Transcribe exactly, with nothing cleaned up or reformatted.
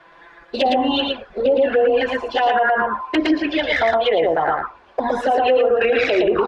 یعنی یه جورایی هستی که اولا به تو که میخوام میرسم اون سال یه روزی خیلی